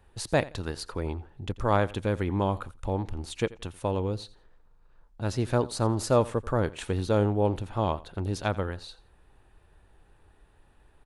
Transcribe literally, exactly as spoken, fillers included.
Respect to this queen, deprived of every mark of pomp and stripped of followers, as he felt some self-reproach for his own want of heart and his avarice.